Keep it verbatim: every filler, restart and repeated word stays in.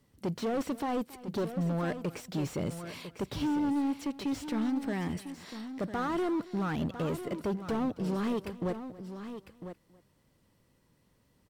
The Josephites give more excuses. The Canaanites are too strong for us. The bottom line is that they don't like what